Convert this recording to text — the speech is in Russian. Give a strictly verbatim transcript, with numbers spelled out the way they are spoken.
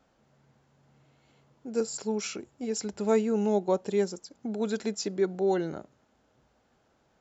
да слушай если твою ногу отрезать будет ли тебе больно